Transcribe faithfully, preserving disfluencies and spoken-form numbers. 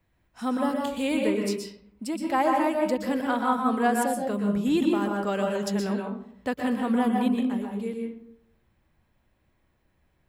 हमरा खेद अछि जे काल्हि राति जखन अहाँ हमरासँ गम्भीर बात कऽ रहल छलहुँ तखन हमरा निन्न आबि गेल।